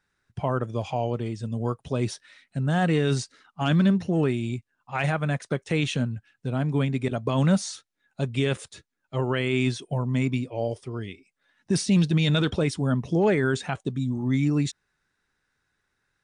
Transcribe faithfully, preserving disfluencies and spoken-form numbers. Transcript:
part of the holidays in the workplace, and that is I'm an employee. I have an expectation that I'm going to get a bonus, a gift, a raise, or maybe all three. This seems to me another place where employers have to be really